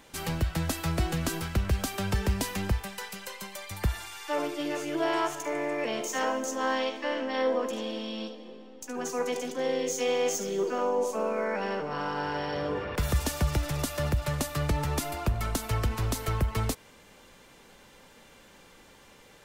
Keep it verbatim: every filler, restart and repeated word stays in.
It sounds like a melody. Through forbidden places we'll go for a while.